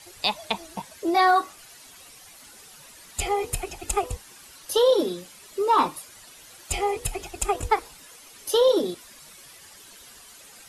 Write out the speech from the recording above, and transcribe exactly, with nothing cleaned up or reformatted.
Nope. T, t, t, t. T, net. T, t, t, t, t. T.